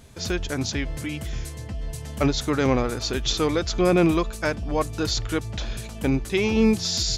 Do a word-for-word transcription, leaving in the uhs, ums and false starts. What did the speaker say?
message and say pre underscore daemon R S H. So let's go ahead and look at what the script contains.